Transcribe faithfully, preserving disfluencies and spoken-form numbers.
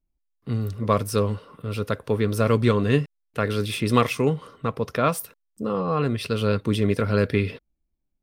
bardzo, że tak powiem, zarobiony. Także dzisiaj z marszu na podcast. No, ale myślę, że pójdzie mi trochę lepiej